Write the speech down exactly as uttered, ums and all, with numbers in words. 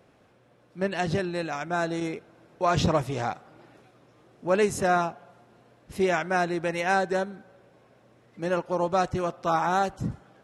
من أجل الأعمال وأشرفها، وليس في أعمال بني آدم من القربات والطاعات